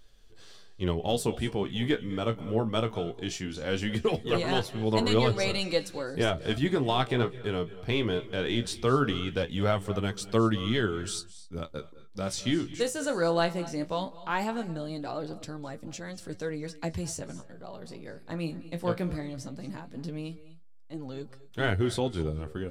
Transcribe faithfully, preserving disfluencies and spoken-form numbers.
You know, also people, you get medical, more medical issues as you get older. Yeah. Most people don't and then realize your rating that. gets worse. Yeah, if you can lock in a in a payment at age thirty that you have for the next thirty years, that, that's huge. This is a real life example. I have a million dollars of term life insurance for thirty years. I pay seven hundred dollars a year. I mean, if we're comparing if something happened to me and Luke. All right, who sold you that? I forget.